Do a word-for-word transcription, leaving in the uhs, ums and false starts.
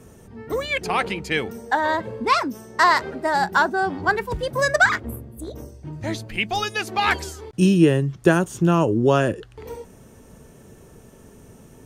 Who are you talking to? Uh, them. Uh, the other wonderful people in the box. See? There's people in this box? Ian, that's not what...